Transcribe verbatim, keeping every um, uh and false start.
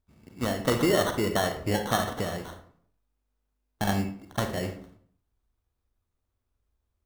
Yeah, they do ask you about your past guys. Um, okay.